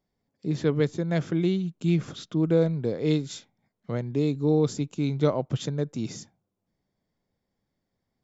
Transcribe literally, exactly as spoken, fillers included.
It's a give student the edge when they go seeking job opportunities.